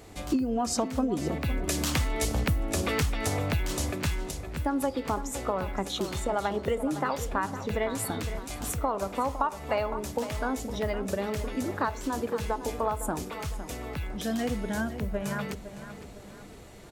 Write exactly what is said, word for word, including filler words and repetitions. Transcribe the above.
e uma só família. Estamos aqui com a psicóloga Catiúcia, ela vai representar os CAPs de Brejo Santo. Psicóloga, qual o papel, a importância do Janeiro Branco e do CAPS na vida da população? O Janeiro Branco vem a